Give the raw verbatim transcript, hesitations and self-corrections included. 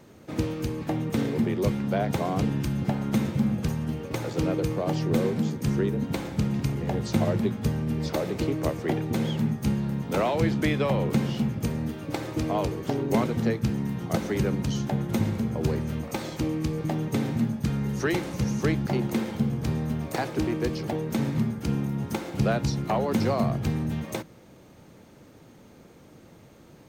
will be looked back on as another crossroads in freedom. I mean, it's hard to it's hard to keep our freedoms. There'll always be those, always, who want to take our freedoms away from us. Free, free people have to be vigilant. That's our job.